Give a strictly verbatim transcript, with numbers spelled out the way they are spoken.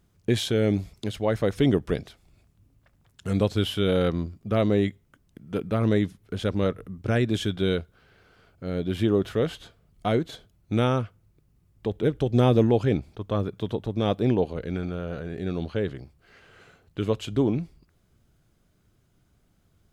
is, um, is Wi-Fi fingerprint. En dat is um, daarmee, de, daarmee zeg maar, breiden ze de, uh, de Zero Trust uit na, tot, eh, tot na de login, tot na, tot, tot, tot na het inloggen in een, uh, in een omgeving. Dus wat ze doen,